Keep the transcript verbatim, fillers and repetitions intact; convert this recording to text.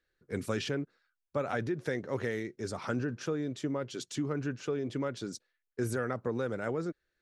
inflation. But I did think, okay, is one hundred trillion too much? Is two hundred trillion too much? Is is there an upper limit? I wasn't